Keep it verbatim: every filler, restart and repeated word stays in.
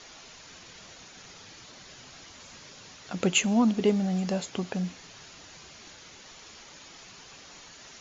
а почему он временно недоступен